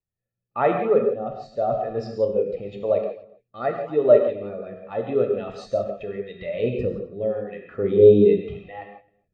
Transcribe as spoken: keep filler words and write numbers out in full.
I do enough stuff, and this is a little bit of a tangent, but like I feel like in my life, I do enough stuff during the day to learn and create and connect